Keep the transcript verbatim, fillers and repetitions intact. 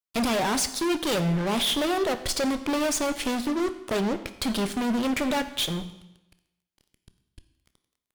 And I ask you again, rashly and obstinately as I fear you would think, to give me the introduction.